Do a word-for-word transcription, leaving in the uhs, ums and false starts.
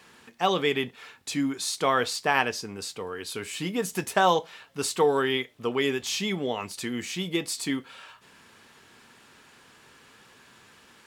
elevated to star status in the story. So she gets to tell the story the way that she wants to. She gets to